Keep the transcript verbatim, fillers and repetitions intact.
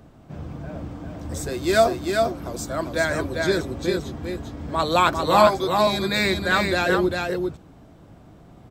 I said, yeah, I said, yeah. I said, I'm down here with Jizzle, bitch. My locks long again and everything. I'm down here with